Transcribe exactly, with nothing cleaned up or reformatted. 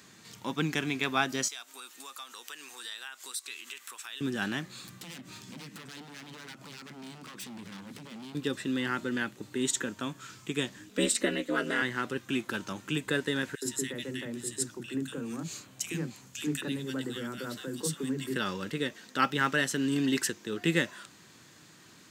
Open करने के बाद जैसे आपको वो अकाउंट ओपन हो जाएगा, आपको उसके एडिट प्रोफाइल में जाना है। ठीक है, एडिट प्रोफाइल में जाने के बाद आपको यहाँ पर नेम का ऑप्शन दिख रहा होगा। ठीक है, नेम के ऑप्शन में यहाँ पर मैं आपको पेस्ट करता हूँ। ठीक है, पेस्ट करने के बाद मैं यहाँ पर क्लिक करता हूँ। क्लिक करते ही मैं फिर से सेकंड टाइम से इसको क्लिक करूँगा। ठीक है, क्लिक करने के बाद देखो यहाँ पर आपको सुमित दिख रहा होगा। ठीक है, तो आप यहाँ पर ऐसा नेम लिख सकते हो। ठीक है,